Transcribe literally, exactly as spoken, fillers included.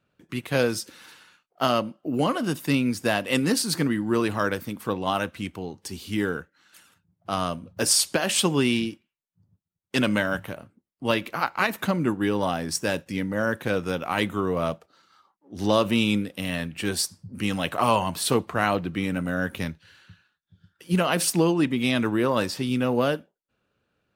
because um, one of the things that, and this is going to be really hard, I think, for a lot of people to hear, um, especially in America. Like I, I've come to realize that the America that I grew up loving and just being like, oh, I'm so proud to be an American. You know, I've slowly began to realize, hey, you know what?